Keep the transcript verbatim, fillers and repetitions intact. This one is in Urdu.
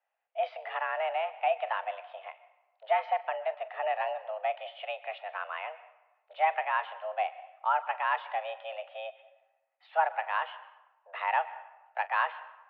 اس گھرانے نے کئی کتابیں لکھی ہیں، جیسے پنڈت گھن رنگ دوبے کی شری کرشن رامائن، جے پرکاش دوبے اور پرکاش کوی کی لکھی سور پرکاش، بھیرو پرکاش،